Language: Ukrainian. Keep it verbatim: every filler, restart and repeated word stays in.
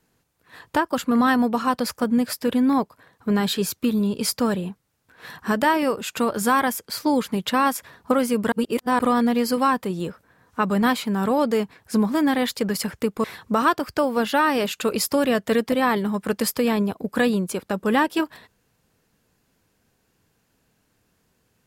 Також ми маємо багато складних сторінок в нашій спільній історії. Гадаю, що зараз слушний час розібрати і проаналізувати їх, аби наші народи змогли нарешті досягти порятунку. Багато хто вважає, що історія територіального протистояння українців та поляків